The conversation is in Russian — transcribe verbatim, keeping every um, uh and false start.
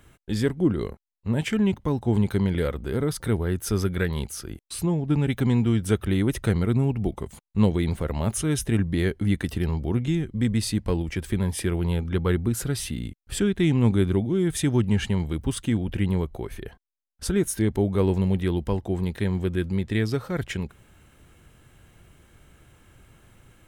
Зергулю. Начальник полковника-миллиардера скрывается за границей. Сноуден рекомендует заклеивать камеры ноутбуков. Новая информация о стрельбе в Екатеринбурге. би би си получит финансирование для борьбы с Россией. Все это и многое другое в сегодняшнем выпуске «Утреннего кофе». Следствие по уголовному делу полковника эм вэ дэ Дмитрия Захарченко